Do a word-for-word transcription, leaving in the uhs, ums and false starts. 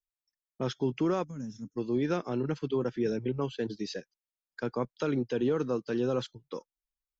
L'escultura apareix reproduïda en una fotografia de mil nou-cents disset, que capta l'interior del taller de l'escultor.